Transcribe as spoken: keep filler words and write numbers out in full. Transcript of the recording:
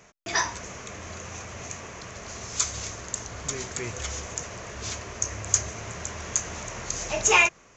Wait, wait.